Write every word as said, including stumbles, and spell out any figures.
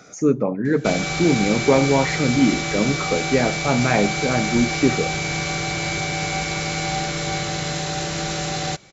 自等日本著名观光胜地仍可见贩卖弹珠汽水。